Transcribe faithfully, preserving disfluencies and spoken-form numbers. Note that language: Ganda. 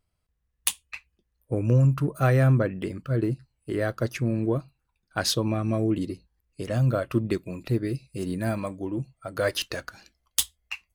Omuntu ayambadde empale eya kacungwa asoma amawulire era ng'atudde ku ntebe erina amagulu aga kitaka.